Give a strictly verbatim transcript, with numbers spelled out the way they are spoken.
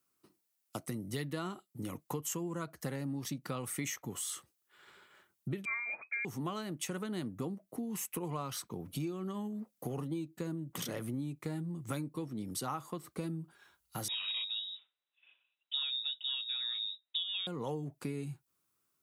A ten děda měl kocoura, kterému říkal Fiškus. Bydlel v malém červeném domku s truhlářskou dílnou, kurníkem, dřevníkem, venkovním záchodkem a z... louky.